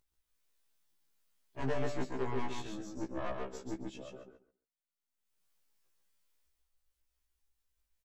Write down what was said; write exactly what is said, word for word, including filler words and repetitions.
And then it's just relations with others, with each other.